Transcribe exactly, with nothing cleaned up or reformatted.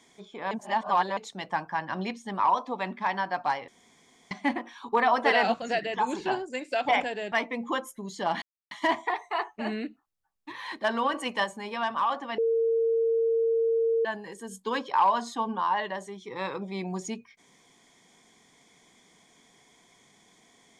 ich äh, im Self-Knowledge schmettern kann. Am liebsten im Auto, wenn keiner dabei ist. Oder unter Oder der auch Dusche. unter der Dusche? Singst du auch ja, unter der Dusche? Weil ich bin Kurzduscher. mhm. Da lohnt sich das nicht. Aber im Auto, wenn dann ist es durchaus schon mal, dass ich äh, irgendwie Musik